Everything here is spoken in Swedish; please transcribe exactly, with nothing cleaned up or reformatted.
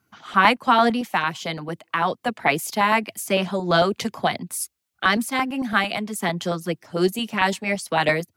High quality fashion without the price tag. Say hello to Quince. I'm snagging high-end essentials like cozy cashmere sweaters,